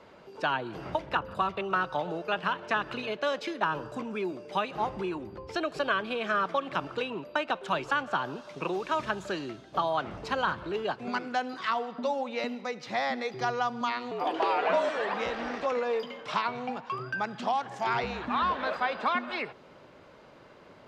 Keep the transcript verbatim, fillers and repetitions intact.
ใจพบกับความเป็นมาของหมูกระทะจากครีเอเตอร์ชื่อดังคุณวิว Point of View สนุกสนานเฮฮาปนขำกลิ้งไปกับฉ่อยสร้างสรรค์รู้เท่าทันสื่อตอนฉลาดเลือกมันดันเอาตู้เย็นไปแช่ในกะละมังตู้เย็นก็เลยพังมันช็อตไฟอ้าวมันไฟช็อตนี่